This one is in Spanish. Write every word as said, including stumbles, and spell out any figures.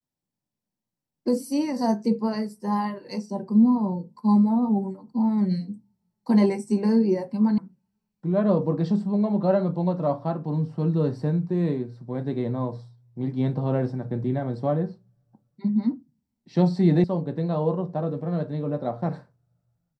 Pues sí, o sea, tipo de estar, estar como cómodo uno con, con el estilo de vida que maneja. Claro, porque yo supongamos que ahora me pongo a trabajar por un sueldo decente, suponete que unos mil quinientos dólares en Argentina mensuales. Ujú. Yo sí, de eso, aunque tenga ahorros, tarde o temprano voy a tener que volver a trabajar.